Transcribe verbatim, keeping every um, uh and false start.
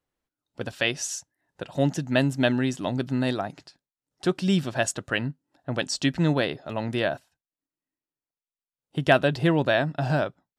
with a face that haunted men's memories longer than they liked, took leave of Hester Prynne and went stooping away along the earth. He gathered here or there a herb,